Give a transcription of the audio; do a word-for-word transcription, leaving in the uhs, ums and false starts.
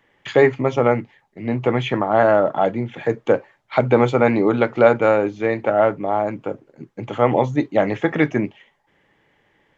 خايف مثلا ان انت ماشي معاه قاعدين في حتة، حد مثلا يقول لك لا ده ازاي انت قاعد معاه انت. انت فاهم قصدي؟ يعني فكرة ان